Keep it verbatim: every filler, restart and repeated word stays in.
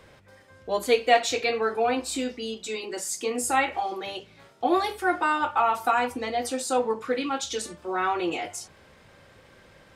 We'll take that chicken. We're going to be doing the skin side only, only for about uh, five minutes or so. We're pretty much just browning it.